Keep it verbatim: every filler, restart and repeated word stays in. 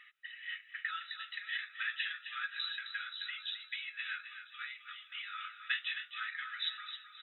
Constitution mentioned by the pseudo-C C B that by only are mentioned by Harris Russell.